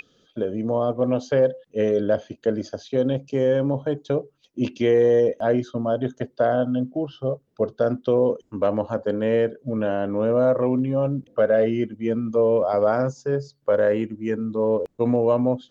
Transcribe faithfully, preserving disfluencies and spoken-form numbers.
Le dimos a conocer eh, las fiscalizaciones que hemos hecho y que hay sumarios que están en curso. Por tanto, vamos a tener una nueva reunión para ir viendo avances, para ir viendo cómo vamos